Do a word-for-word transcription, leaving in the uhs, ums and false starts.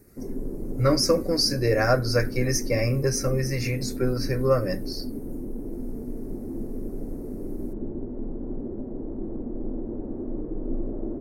Não são considerados aqueles que ainda são exigidos pelos regulamentos.